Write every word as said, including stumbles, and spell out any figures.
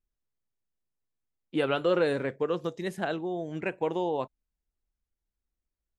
Y hablando de recuerdos, ¿no tienes algo, un recuerdo